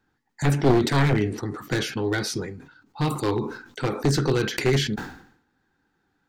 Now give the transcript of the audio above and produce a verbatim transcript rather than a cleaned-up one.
After retiring from professional wrestling, Poffo taught physical education